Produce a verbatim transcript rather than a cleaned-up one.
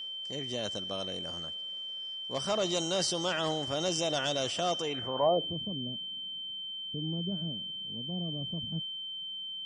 كيف جاءت البغلة إلى هناك؟ وخرج الناس معه فنزل على شاطئ الفرات فصلى ثم دعا وضرب صفحة